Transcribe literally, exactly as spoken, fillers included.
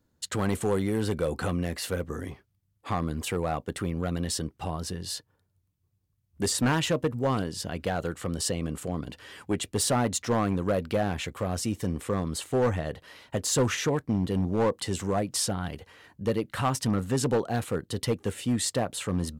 It's twenty-four years ago come next February, Harmon threw out between reminiscent pauses. The smash-up it was, I gathered from the same informant, which, besides drawing the red gash across Ethan Frome's forehead, had so shortened and warped his right side that it cost him a visible effort to take the few steps from his